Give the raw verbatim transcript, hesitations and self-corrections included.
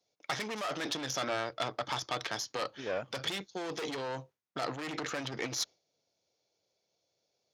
I think we might have mentioned this on a, a, a past podcast, but yeah. the people that you're like really good friends with in